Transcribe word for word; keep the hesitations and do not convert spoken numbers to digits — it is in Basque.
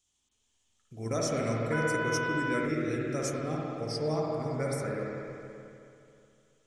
Gurasoen aukeratzeko eskubideari lehentasuna osoa eman behar zaio.